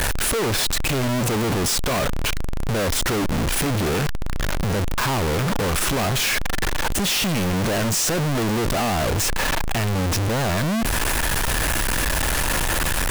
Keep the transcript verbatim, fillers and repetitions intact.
First came the little start, the straightened figure, the pallor or flush, the shamed and suddenly lit eyes, and then...